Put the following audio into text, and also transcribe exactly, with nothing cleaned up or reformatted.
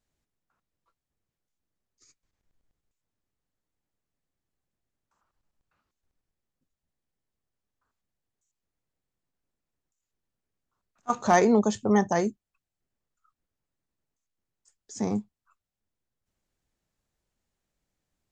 Ok, nunca experimentei. Sim.